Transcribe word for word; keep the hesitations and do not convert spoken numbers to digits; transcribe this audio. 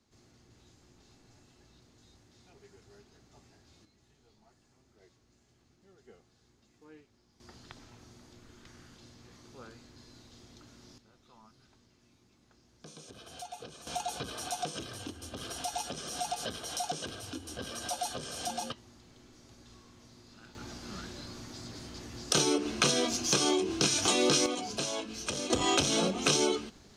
That'll be good right there. Okay. You see the microphone? Great. Here we go. Play. Play. That's on.